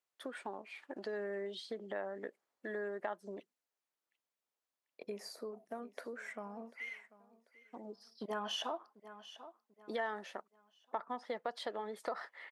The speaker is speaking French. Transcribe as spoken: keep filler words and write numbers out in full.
Tout change de Gilles le, le Gardinier. Et soudain tout change. Oui. Il y a un chat Il y a un chat. Il y a un chat. Par contre, il n'y a pas de chat dans l'histoire.